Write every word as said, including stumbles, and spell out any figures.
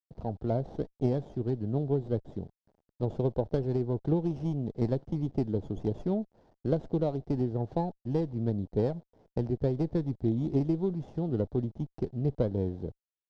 mettre en place et assurer de nombreuses actions. Dans ce reportage, elle évoque l'origine et l'activité de l'association, la scolarité des enfants, l'aide humanitaire. Elle détaille l'état du pays et l'évolution de la politique népalaise.